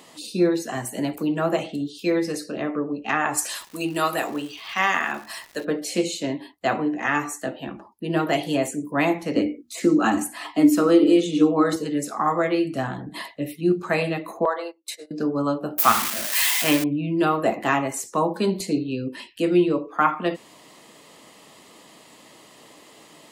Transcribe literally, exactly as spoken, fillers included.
hears us. And if we know that he hears us, whatever we ask, we know that we have the petition that we've asked of him. We know that he has granted it to us. And so it is yours. It is already done. If you prayed according to the will of the Father, and you know that God has spoken to you, given you a prophet of